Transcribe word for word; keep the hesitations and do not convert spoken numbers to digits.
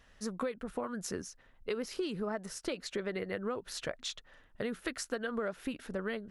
of great performances. It was he who had the stakes driven in and ropes stretched, and who fixed the number of feet for the ring.